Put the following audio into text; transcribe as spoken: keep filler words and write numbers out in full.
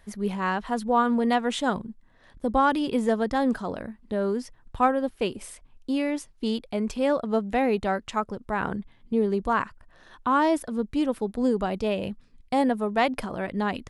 we have has won when never shown. The body is of a dun color, nose, part of the face, ears, feet, and tail of a very dark chocolate brown, nearly black, eyes of a beautiful blue by day, and of a red color at night.